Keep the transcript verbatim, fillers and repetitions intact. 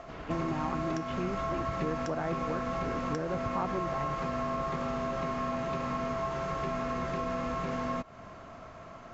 and now I'm going to change things. Here's what I've worked through. Here are the problems I have.